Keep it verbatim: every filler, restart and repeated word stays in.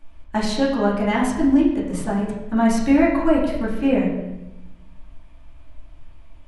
I shook like an aspen leaf at the sight, and my spirit quaked for fear.